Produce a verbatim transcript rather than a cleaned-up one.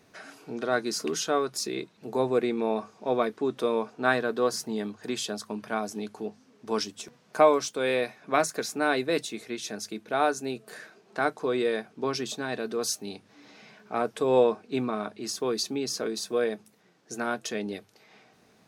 Dragi slušaoci, govorimo ovaj put o najradosnijem hrišćanskom prazniku Božiću. Kao što je Vaskrs najveći hrišćanski praznik, tako je Božić najradosniji, a to ima i svoj smisao i svoje značenje.